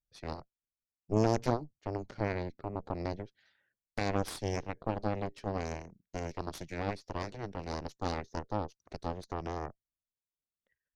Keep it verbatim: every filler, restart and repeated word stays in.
O sea, no yo, yo nunca viví como con ellos, pero sí recuerdo el hecho de, de digamos, si yo iba a distraer, en realidad los podía distraer todos, porque todos estaban a,